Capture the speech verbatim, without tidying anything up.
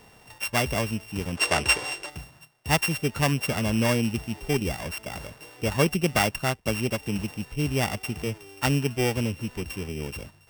zweitausendvierundzwanzig. Herzlich willkommen zu einer neuen Wikipedia-Ausgabe. Der heutige Beitrag basiert auf dem Wikipedia-Artikel Angeborene Hypothyreose.